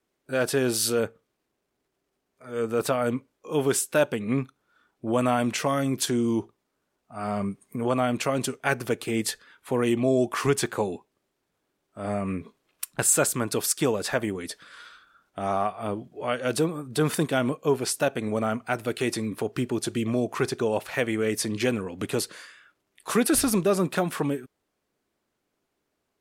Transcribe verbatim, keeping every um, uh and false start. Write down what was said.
That is, uh, uh, that I'm overstepping when I'm trying to, um, when I'm trying to advocate for a more critical um, assessment of skill at heavyweight. Uh, I, I don't don't think I'm overstepping when I'm advocating for people to be more critical of heavyweights in general, because criticism doesn't come from it.